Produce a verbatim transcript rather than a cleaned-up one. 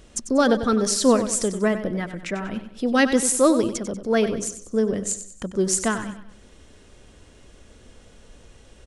Blood upon the sword stood red but never dry. He wiped it slowly till the blade was blue as the blue sky.